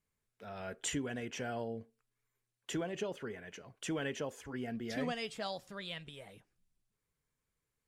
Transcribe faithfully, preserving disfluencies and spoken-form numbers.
uh, two N H L, two N H L, three N H L, two N H L, three N B A. Two N H L, three N B A.